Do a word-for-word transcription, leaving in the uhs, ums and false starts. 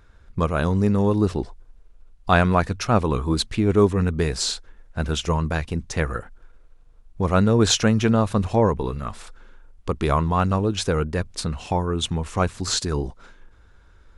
but I only know a little. I am like a traveller who has peered over an abyss and has drawn back in terror. What I know is strange enough and horrible enough, but beyond my knowledge there are depths and horrors more frightful still.